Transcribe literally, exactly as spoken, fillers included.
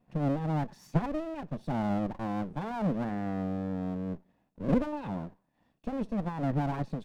to another exciting episode of The Rain. Lead along. Jimmy Steve Honor here, licensed